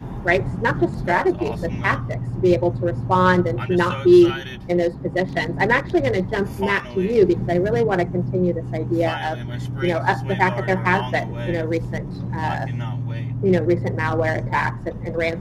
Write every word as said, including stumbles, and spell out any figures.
right? Not just strategies, awesome. but tactics to be able to respond and I'm to not so be excited. in those positions. I'm actually going to jump, Matt, to you because I really want to continue this idea Finally, of, you know, uh, the fact that there has been, the you know, recent, uh, you know, recent malware attacks and, and ransomware.